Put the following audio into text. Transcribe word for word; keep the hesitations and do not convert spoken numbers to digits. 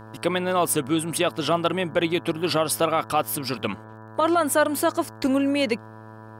Мен айналысып, өзім сияқты жандармен бірге түрлі жарыстарға қатысып жүрдім. Марлан Сарымсақов түңілмедік.